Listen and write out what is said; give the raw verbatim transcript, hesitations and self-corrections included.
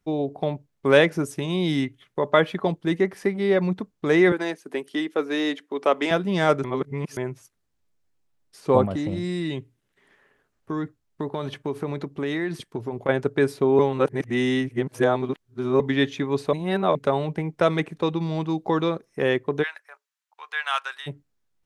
tipo, complexo, assim, e tipo, a parte que complica é que você é muito player, né? Você tem que fazer, tipo, tá bem alinhado, mais ou menos. Só Como assim? que, por, por conta, tipo, são muito players, tipo, são quarenta pessoas, da gameamos os objetivos só em Enal. Então tem que estar meio que todo mundo cordo, é, coorden- coordenado ali.